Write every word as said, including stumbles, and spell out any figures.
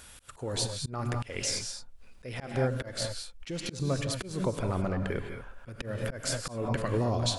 Of course, not the case. They have their effects just as much as physical phenomena do, but their effects follow different laws.